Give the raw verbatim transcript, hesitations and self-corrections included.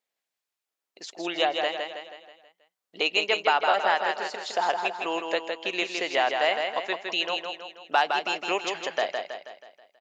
School जाता है, लेकिन जब वापस आता है तो सिर्फ सातवीं फ्लोर तक की लिफ्ट से जाता है और फिर तीनों बाकी तीन फ्लोर चढ़ता है।